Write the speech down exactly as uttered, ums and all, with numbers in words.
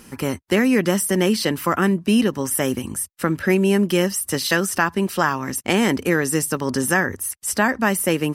They're your destination for unbeatable savings, from premium gifts to show-stopping flowers and irresistible desserts. Start by saving